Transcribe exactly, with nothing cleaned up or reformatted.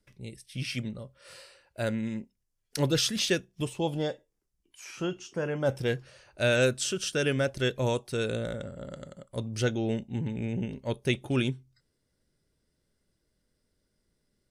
nie jest ci zimno. Um, odeszliście dosłownie trzy cztery metry, e, trzy cztery metry od, e, od brzegu, mm, od tej kuli.